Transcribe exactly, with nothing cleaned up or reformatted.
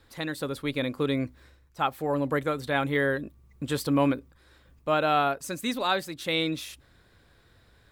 ten or so this weekend, including top four, and we'll break those down here in just a moment. But uh, since these will obviously change